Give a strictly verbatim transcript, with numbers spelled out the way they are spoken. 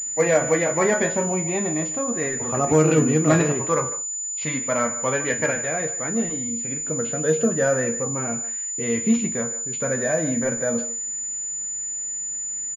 Voy a, voy a, voy a pensar muy bien en esto de Ojalá poder reunirnos. planes a futuro. Sí, para poder viajar allá a España y seguir conversando esto ya de forma eh, física, estar allá y verte a los